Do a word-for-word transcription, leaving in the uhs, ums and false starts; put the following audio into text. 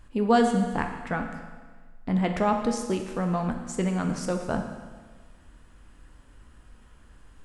He was, in fact, drunk, and had dropped asleep for a moment, sitting on the sofa.